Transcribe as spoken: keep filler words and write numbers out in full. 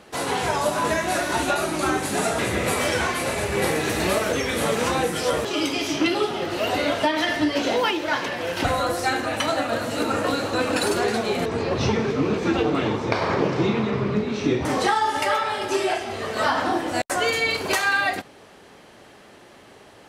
Через десять минут торжественная часть. Ой! С каждым годом этот выбор будет только сложнее. Чем вы занимаетесь? Время поднялища. Сейчас самое интересное.